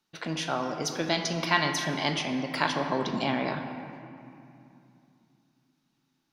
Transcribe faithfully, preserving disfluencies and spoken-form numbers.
control is preventing canids from entering the cattle holding area.